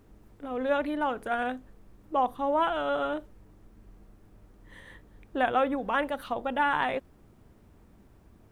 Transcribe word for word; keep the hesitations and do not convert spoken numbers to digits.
เราเลือกที่เราจะบอกเขาว่าเออแล้วเราอยู่บ้านกับเขาก็ได้